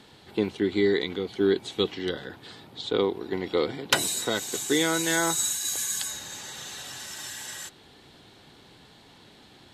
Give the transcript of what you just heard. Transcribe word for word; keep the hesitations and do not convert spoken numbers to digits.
in through here and go through its filter dryer. So we're going to go ahead and crack the Freon now.